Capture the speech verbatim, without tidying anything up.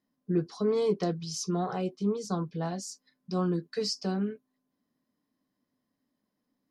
Le premier établissement a été mis en place dans le Custom